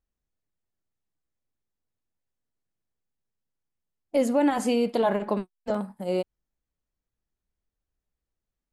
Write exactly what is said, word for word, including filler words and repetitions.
Es buena, sí, te la recomiendo.